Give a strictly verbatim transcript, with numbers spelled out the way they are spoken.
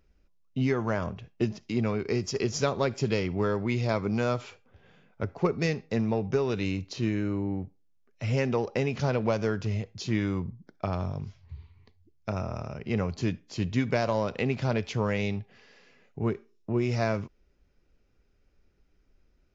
year round. It's, you know, it's it's not like today where we have enough equipment and mobility to handle any kind of weather, to to um, uh, you know, to to do battle on any kind of terrain. We we have